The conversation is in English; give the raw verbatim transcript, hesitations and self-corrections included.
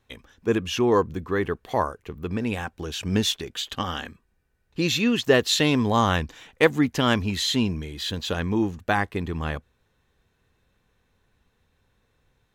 that absorbed the greater part of the Minneapolis Mystics' time. He's used that same line every time he's seen me since I moved back into my